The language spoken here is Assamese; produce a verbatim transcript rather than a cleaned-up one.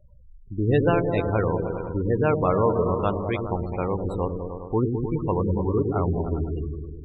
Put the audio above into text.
দুহেজাৰ এঘাৰ দুহেজাৰ বাৰ গণতান্ত্ৰিক সংস্কাৰৰ পিছত পৰিস্থিতি সলনি হ'বলৈ আৰম্ভ কৰিছিল।